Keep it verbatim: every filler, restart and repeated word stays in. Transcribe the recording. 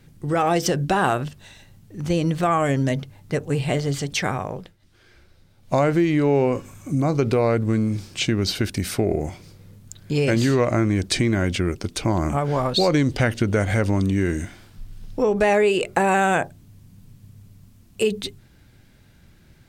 rise above the environment that we had as a child. Ivy, your mother died when she was fifty-four. Yes. And you were only a teenager at the time. I was. What impact did that have on you? Well, Barry, uh, it